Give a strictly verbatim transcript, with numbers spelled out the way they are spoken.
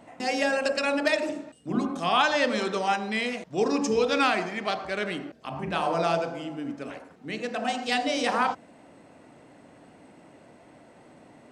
අයියාලට කරන්න බැරි. මුළු කාලයම යොදවන්නේ බොරු චෝදනා ඉදිරිපත් කරමින් අපිට අවලාද වීම විතරයි. මේක තමයි කියන්නේ යහ